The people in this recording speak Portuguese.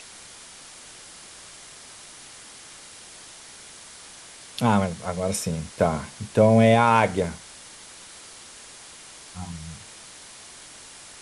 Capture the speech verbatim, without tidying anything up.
Ah, mas agora sim, tá. Então é a águia. Ah,